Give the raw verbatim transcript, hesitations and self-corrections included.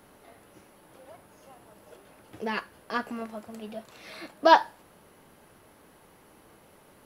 Nggak, aku mau potong video. But